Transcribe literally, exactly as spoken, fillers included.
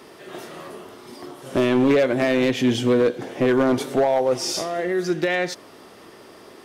and we haven't had any issues with it. It runs flawless. Alright, here's the dash.